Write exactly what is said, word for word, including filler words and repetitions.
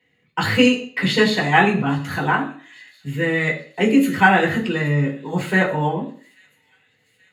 הכי קשה שהיה לי בהתחלה, והייתי צריכה ללכת לרופא אור,